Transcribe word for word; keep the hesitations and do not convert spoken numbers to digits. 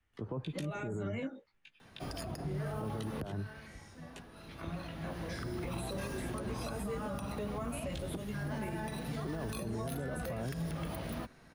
Eu só assisti. Tem lasanha. Lasanha de carne. Eu sou muito fã de fazer, não, porque eu não aceito, eu sou de comer. Não, comer é a melhor parte.